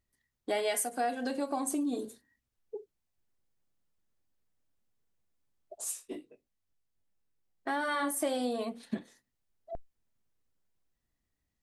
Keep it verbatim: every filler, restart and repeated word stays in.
E aí essa foi a ajuda que eu consegui. Ah, sei.